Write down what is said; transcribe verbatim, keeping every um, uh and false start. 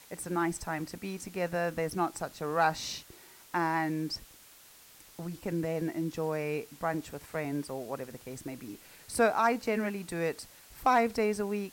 It's a nice time to be together. There's not such a rush, and we can then enjoy brunch with friends or whatever the case may be. So I generally do it five days a week.